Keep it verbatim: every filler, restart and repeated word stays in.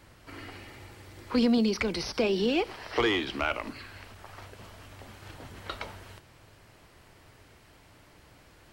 Well, you mean he's going to stay here? Please, madam.